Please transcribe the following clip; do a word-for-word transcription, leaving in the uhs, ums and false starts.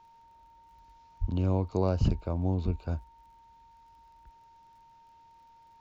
неоклассика музыка